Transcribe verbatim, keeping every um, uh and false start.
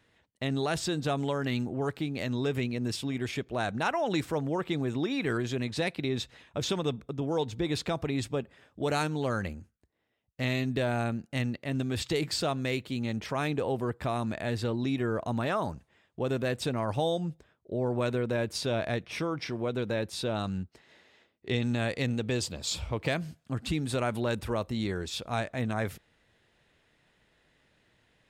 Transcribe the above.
and lessons I'm learning working and living in this leadership lab, not only from working with leaders and executives of some of the, the world's biggest companies, but what I'm learning and um, and and the mistakes I'm making and trying to overcome as a leader on my own, whether that's in our home or whether that's uh, at church or whether that's um, in uh, in the business, okay, or teams that I've led throughout the years. I and I've